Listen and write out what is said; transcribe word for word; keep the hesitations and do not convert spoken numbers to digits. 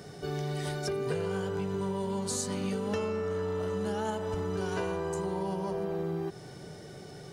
Sinabi mo sa iyong mga pangako